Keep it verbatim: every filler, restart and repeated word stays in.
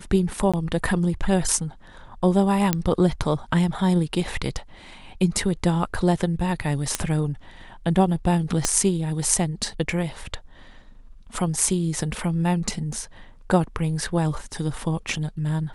have been formed a comely person. Although I am but little, I am highly gifted. Into a dark leathern bag I was thrown, and on a boundless sea I was sent adrift. From seas and from mountains, God brings wealth to the fortunate man.